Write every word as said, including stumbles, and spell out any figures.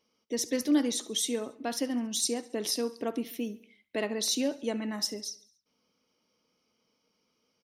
Després d'una discussió, va ser denunciat pel seu propi fill per agressió i amenaces.